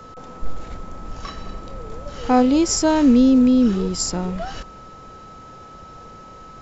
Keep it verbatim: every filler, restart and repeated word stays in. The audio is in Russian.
алиса мимимиса